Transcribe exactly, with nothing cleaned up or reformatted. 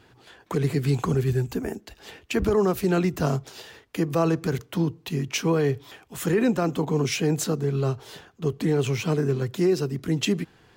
quelli che vincono evidentemente. C'è però una finalità che vale per tutti, e cioè offrire intanto conoscenza della dottrina sociale della Chiesa, di principi